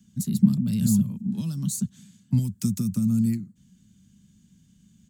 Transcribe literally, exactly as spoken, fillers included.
siis Marbellassa olemassa. Mutta tota noin,